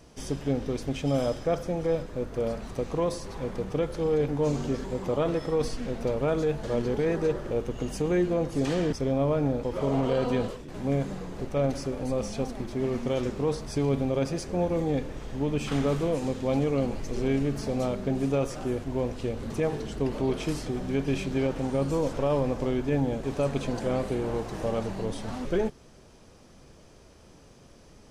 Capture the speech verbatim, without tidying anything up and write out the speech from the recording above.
Дисциплины, то есть начиная от картинга, это автокросс, это трековые гонки, это ралли-кросс, это ралли, ралли-рейды, это кольцевые гонки, ну и соревнования по Формуле один. Мы пытаемся, у нас сейчас культивирует ралли-кросс сегодня на российском уровне. В будущем году мы планируем заявиться на кандидатские гонки тем, чтобы получить в две тысячи девятом году право на проведение этапа чемпионата Европы по ралли-кроссу.